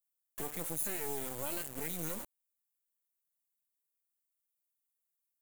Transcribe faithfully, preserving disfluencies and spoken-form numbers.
Creo que fue este Wallace Breen, ¿no?